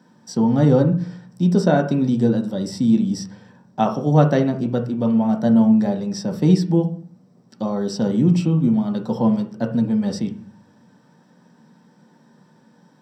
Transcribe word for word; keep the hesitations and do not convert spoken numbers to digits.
So ngayon, dito sa ating Legal Advice Series, uh, kukuha tayo ng iba't ibang mga tanong galing sa Facebook or sa YouTube, yung mga nagko-comment at nagme-message.